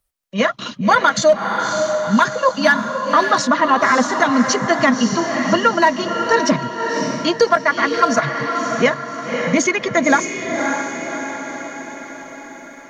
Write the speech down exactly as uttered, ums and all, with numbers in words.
Ya, bermaksud makhluk yang Allah Subhanahu Wa Taala sedang menciptakan itu belum lagi terjadi. Itu perkataan Hamzah. Ya, di sini kita jelas